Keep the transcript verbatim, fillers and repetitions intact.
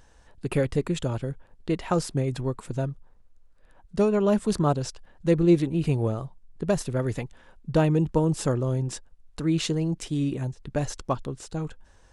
The caretaker's daughter did housemaid's work for them. Though their life was modest, they believed in eating well, the best of everything, diamond-bone sirloins, three-shilling tea, and the best bottled stout.